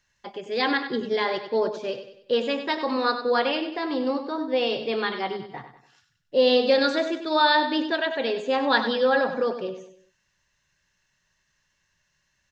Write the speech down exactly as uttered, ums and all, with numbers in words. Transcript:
que se llama Isla de Coche. Esa está como a cuarenta minutos de, de Margarita. Eh, yo no sé si tú has visto referencias o has ido a Los Roques.